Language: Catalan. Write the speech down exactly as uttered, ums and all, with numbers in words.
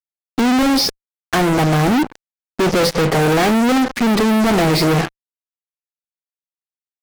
illes Andaman i des de Tailàndia fins a Indonèsia.